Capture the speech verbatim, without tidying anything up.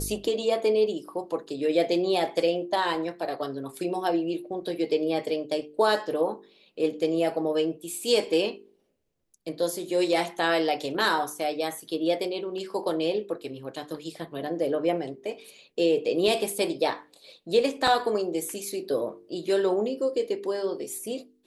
sí quería tener hijos porque yo ya tenía treinta años, para cuando nos fuimos a vivir juntos yo tenía treinta y cuatro, él tenía como veintisiete. Entonces yo ya estaba en la quemada, o sea, ya si quería tener un hijo con él, porque mis otras dos hijas no eran de él, obviamente, eh, tenía que ser ya. Y él estaba como indeciso y todo. Y yo lo único que te puedo decir